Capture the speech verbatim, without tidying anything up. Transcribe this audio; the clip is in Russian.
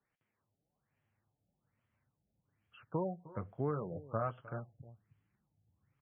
Что такое лошадка?